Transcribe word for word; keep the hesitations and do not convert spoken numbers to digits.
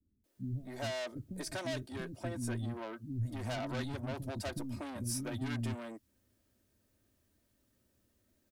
you have, it's kind of like your plants that you are, you have, right? You have multiple types of plants that you're doing